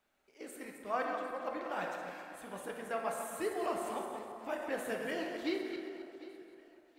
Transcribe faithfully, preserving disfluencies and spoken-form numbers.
Escritório de contabilidade. Se você fizer uma simulação, vai perceber que